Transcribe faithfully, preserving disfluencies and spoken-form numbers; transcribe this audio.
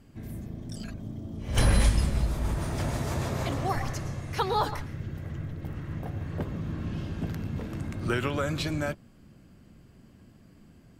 It worked! Come look! Little engine that...